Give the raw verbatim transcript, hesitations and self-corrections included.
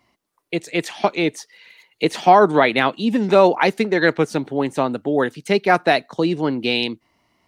it's it's it's it's hard right now. Even though I think they're going to put some points on the board. If you take out that Cleveland game,